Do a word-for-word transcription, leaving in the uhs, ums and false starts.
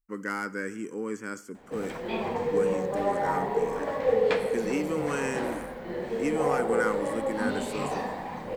a guy that he always has to put what he's doing out there. Because even when, even like when I was looking at his social,